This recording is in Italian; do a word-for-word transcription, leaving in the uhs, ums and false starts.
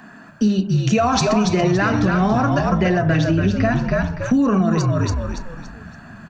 I chiostri del lato nord della basilica furono restaurati.